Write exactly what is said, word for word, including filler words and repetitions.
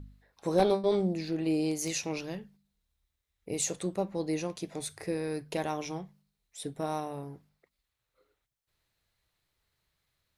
Pour rien au monde, je les échangerais. Et surtout pas pour des gens qui pensent que qu'à l'argent. C'est pas.